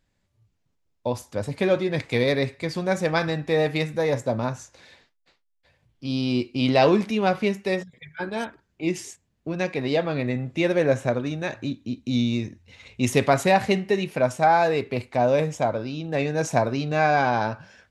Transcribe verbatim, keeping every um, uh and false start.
Ostras, es que lo tienes que ver, es que es una semana entera de fiesta y hasta más. Y, y la última fiesta de esa semana es una que le llaman el entierro de la sardina y, y, y, y se pasea gente disfrazada de pescadores de sardina y una sardina